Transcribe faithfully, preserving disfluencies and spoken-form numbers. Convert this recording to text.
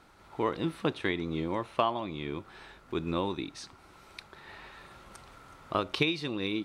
who are infiltrating you or following you would know these. Occasionally,